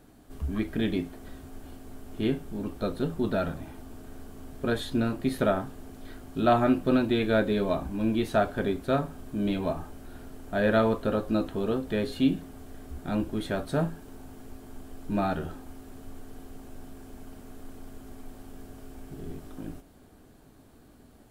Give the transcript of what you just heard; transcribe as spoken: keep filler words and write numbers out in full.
विक्रीडित हे वृत्ताचं उदाहरण आहे। प्रश्न तिसरा, लहानपण देगा देवा मंगी साखरेचा मेवा, ऐरावत रत्न थोर त्याशी अंकुशाचा मार।